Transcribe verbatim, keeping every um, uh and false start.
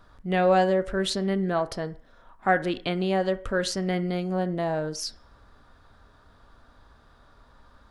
No other person in Milton, hardly any other person in England knows.